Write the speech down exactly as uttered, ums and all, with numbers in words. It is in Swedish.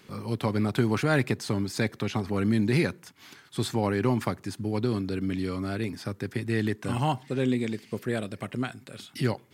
Och tar vi Naturvårdsverket som sektorsansvarig myndighet så svarar ju de faktiskt både under miljö och näring. Så att det, det är lite... Jaha, så det ligger lite på flera departement? Alltså. Ja.